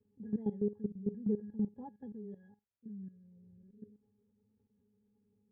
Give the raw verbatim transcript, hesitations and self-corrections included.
brevi, quindi video che sono apposta per, mh,